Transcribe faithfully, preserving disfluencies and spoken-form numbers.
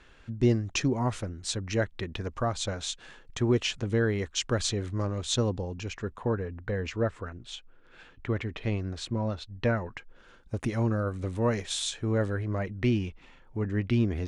been too often subjected to the process to which the very expressive monosyllable just recorded bears reference, to entertain the smallest doubt that the owner of the voice, whoever he might be, would redeem his